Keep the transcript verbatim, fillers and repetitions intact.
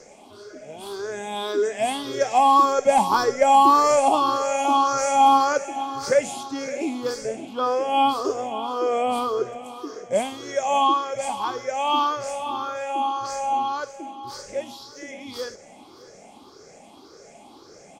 بحياة كشتي نجات يا بحياة كشتي